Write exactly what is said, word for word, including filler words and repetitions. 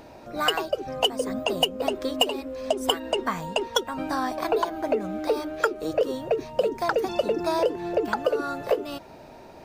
like và sẵn tiện đăng ký kênh Săn Bậy. Đồng thời anh em bình luận thêm ý kiến để kênh phát triển thêm. Cảm ơn anh em.